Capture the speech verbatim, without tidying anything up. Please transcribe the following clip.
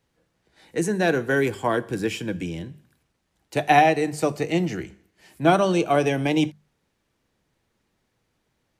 Isn't that a very hard position to be in? To add insult to injury, not only are there many